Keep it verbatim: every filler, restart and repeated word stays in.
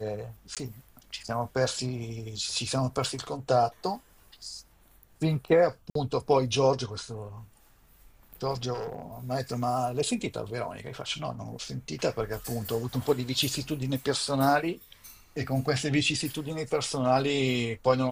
Eh, sì, ci siamo persi, ci siamo persi il contatto finché appunto poi Giorgio, questo Giorgio mi ha detto, ma l'hai sentita Veronica? Io faccio, no, non l'ho sentita perché appunto ho avuto un po' di vicissitudini personali e con queste vicissitudini personali poi non